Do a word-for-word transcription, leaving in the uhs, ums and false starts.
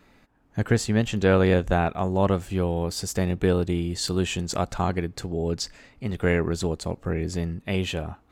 Now, Chris, you mentioned earlier that a lot of your sustainability solutions are targeted towards integrated resorts operators in Asia.